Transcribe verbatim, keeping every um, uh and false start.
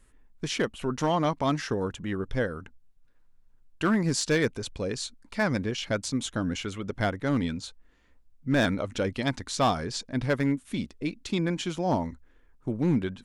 The ships were drawn up on shore to be repaired. During his stay at this place, Cavendish had some skirmishes with the Patagonians, men of gigantic size and having feet eighteen inches long, who wounded